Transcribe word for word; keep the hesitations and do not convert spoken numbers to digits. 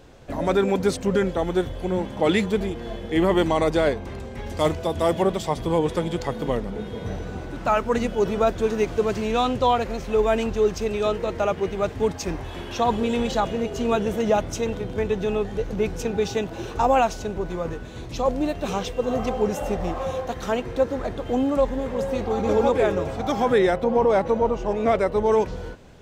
আমাদের মধ্যে স্টুডেন্ট, আমাদের কোনো কলিগ যদি এইভাবে মারা যায়, তার তারপরে তো স্বাস্থ্য ব্যবস্থা কিছু থাকতে পারে না। তারপরে যে প্রতিবাদ চলছে দেখতে পাচ্ছি, নিরন্তর এখানে স্লোগানিং চলছে, নিরন্তর তারা প্রতিবাদ করছেন, সব মিলেমিশে। আপনি দেখছি ইমার্জেন্সি যাচ্ছেন ট্রিটমেন্টের জন্য, দেখছেন পেশেন্ট, আবার আসছেন প্রতিবাদে, সব মিলে একটা হাসপাতালের যে পরিস্থিতি, তা খানিকটা তো একটা অন্য রকমের পরিস্থিতি তৈরি হলো কেন? সে তো হবেই, এত বড় এত বড় সংঘাত, এত বড়